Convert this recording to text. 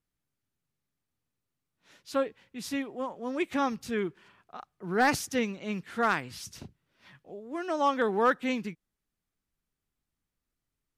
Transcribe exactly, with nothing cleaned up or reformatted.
So, you see, when we come to uh, resting in Christ, we're no longer working to